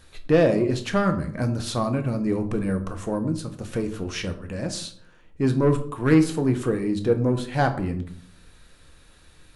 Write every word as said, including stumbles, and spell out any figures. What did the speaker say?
Day is charming, and the sonnet on the open-air performance of the Faithful Shepherdess is most gracefully phrased and most happy in